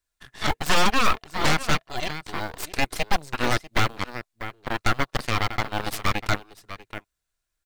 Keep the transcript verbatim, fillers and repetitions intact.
Soalnya salah satu itu skripsi kan berat banget, terutama persyaratan lulus dari kan lulus dari kan